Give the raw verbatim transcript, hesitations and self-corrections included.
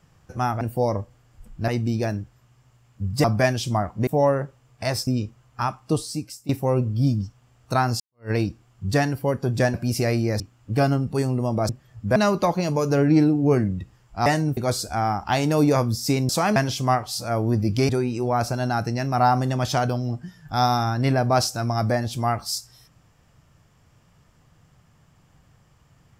mga for na kaibigan, benchmark before S D up to sixty-four gig transfer rate. Gen four to Gen P C I E. Ganun po yung lumabas. But now talking about the real world. Uh, and because uh, I know you have seen some benchmarks uh, with the game. So, iiwasan na natin yan. Marami na masyadong uh, nilabas na mga benchmarks.